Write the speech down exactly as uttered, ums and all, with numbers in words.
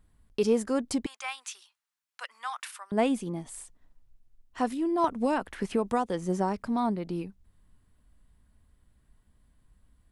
It is good to be dainty, but not from laziness. Have you not worked with your brothers as I commanded you?